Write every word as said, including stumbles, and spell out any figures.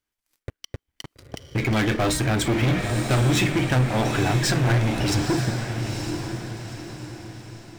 Ich denke mal, der passt da ganz gut hin. Und da muss ich mich dann auch langsam mal mit diesen Puppen